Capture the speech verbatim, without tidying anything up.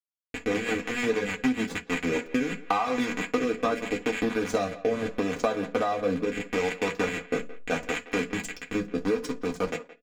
Oni umjeren fizički gledaju, ali u prvoj fazi da to bude za one koji ostvaruju prava i gledaju o socijalnih. Dakle, to je tisuću tristo djece, to je sada